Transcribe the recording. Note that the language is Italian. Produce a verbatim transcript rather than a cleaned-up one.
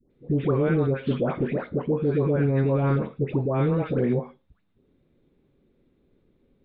Il governo del Sudafrica propose al governo angolano e cubano la tregua.